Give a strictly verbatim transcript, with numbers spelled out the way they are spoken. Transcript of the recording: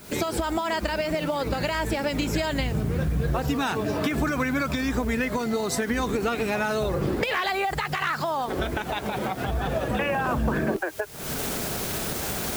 Eso su amor a través del voto. Gracias, bendiciones. Fátima, ¿qué fue lo primero que dijo Milei cuando se vio ganador? ¡Viva la libertad, carajo!